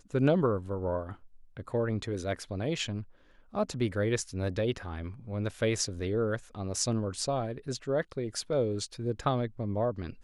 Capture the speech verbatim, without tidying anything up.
The number of aurora, according to his explanation, ought to be greatest in the daytime, when the face of the earth on the sunward side is directly exposed to the atomic bombardment